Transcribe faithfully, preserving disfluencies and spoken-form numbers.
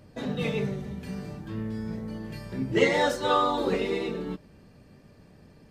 There's no way